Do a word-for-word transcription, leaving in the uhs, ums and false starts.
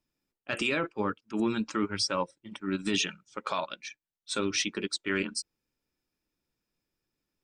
At the airport, the woman threw herself into revision for college, so she could experience